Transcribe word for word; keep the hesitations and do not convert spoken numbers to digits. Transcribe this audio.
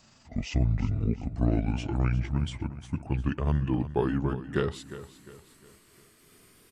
consulting all the brothers' arrangements were frequently handled by erect guests.